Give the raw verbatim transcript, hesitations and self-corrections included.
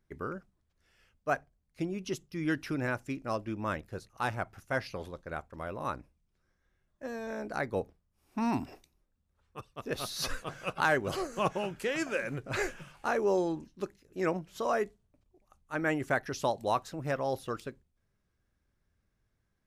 neighbor, but can you just do your two and a half feet and I'll do mine? Because I have professionals looking after my lawn. And I go, hmm, this, I will. Okay, then. I will look, you know, so I, I manufacture salt blocks, and we had all sorts of